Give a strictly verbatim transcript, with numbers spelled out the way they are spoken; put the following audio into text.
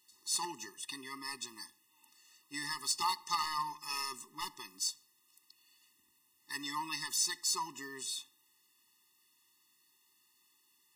soldiers. Can you imagine that? You have a stockpile of weapons, and you only have six soldiers